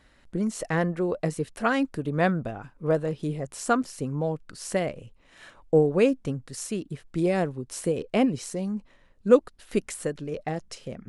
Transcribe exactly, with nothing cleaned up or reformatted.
Prince Andrew, as if trying to remember whether he had something more to say, or waiting to see if Pierre would say anything, looked fixedly at him.